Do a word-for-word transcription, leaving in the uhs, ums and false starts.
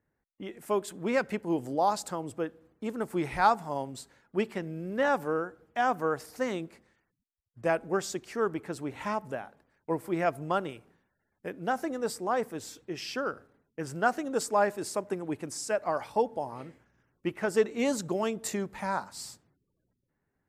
Folks, we have people who have lost homes, but even if we have homes, we can never, ever think that we're secure because we have that, or if we have money. Nothing in this life is, is sure. It's nothing in this life is something that we can set our hope on because it is going to pass.